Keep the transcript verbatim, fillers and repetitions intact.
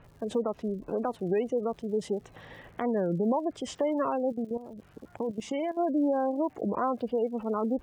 En zodat die, dat we weten dat die er zit. En uh, de mannetjes steenuilen die uh, produceren die uh, hulp om aan te geven van nou dit